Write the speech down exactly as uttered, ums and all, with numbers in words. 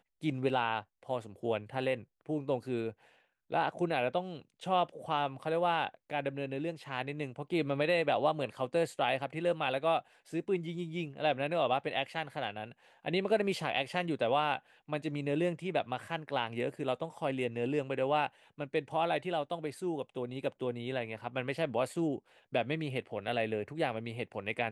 กินเวลาพอสมควรถ้าเล่นพูดตรงๆคือและคุณอาจจะต้องชอบความเขาเรียกว่าการดำเนินในเรื่องช้านิดนึงเพราะเกมมันไม่ได้แบบว่าเหมือน Counter Strike ครับที่เริ่มมาแล้วก็ซื้อปืนยิงยิงยิงอะไรแบบนั้นนึกออกปะเป็นแอคชั่นขนาดนั้นอันนี้มันก็จะมีฉากแอคชั่นอยู่แต่ว่ามันจะมีเนื้อเรื่องที่แบบมาขั้นกลางเยอะคือเราต้องคอยเรียนเนื้อเรื่องไปด้วยว่ามันเป็นเพราะอะไรที่เราต้องไปสู้กับตัวนี้กับตัวนี้อะไรเงี้ยครับมันไม่ใช่บอกว่าสู้แบบไม่มีเหตุผลอะไรเลยทุกอย่างมันมีเหตุผลในการ